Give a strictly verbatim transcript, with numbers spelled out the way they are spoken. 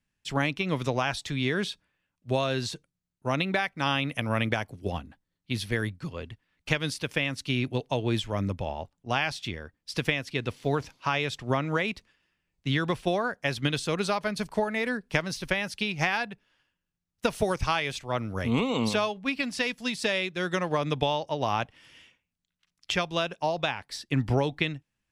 ranking over the last two years was running back nine and running back one. He's very good. Kevin Stefanski will always run the ball. Last year, Stefanski had the fourth highest run rate. The year before, as Minnesota's offensive coordinator, Kevin Stefanski had the fourth highest run rate. Mm. So we can safely say they're going to run the ball a lot. Chubb led all backs in broken